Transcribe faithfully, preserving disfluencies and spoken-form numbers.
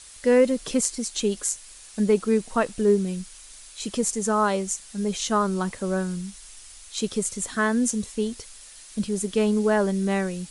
Gerda kissed his cheeks, and they grew quite blooming. She kissed his eyes, and they shone like her own. She kissed his hands and feet, and he was again well and merry,